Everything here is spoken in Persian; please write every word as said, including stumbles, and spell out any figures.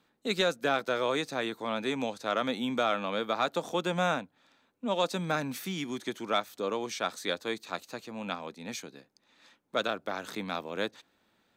یکی از دغدغه‌های تهیه کننده محترم این برنامه و حتی خود من نقاط منفی بود که تو رفتارها و شخصیت‌های تک تکمون نهادینه شده و در برخی موارد